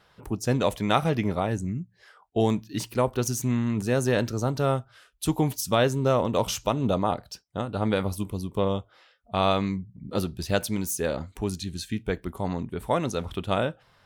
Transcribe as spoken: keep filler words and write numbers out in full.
Prozent auf den nachhaltigen Reisen. Und ich glaube, das ist ein sehr, sehr interessanter, zukunftsweisender und auch spannender Markt. Ja, da haben wir einfach super, super, ähm, also bisher zumindest sehr positives Feedback bekommen und wir freuen uns einfach total.